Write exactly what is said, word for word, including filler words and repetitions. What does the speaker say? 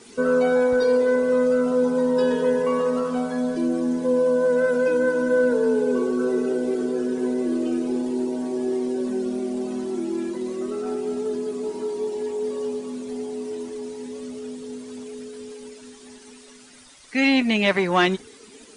Good evening, everyone.